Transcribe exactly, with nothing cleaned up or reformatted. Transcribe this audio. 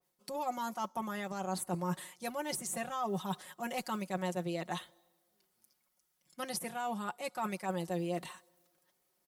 tuhoamaan, tappamaan ja varastamaan. Ja monesti se rauha on eka, mikä meiltä viedään. Monesti rauha on eka, mikä meiltä viedään.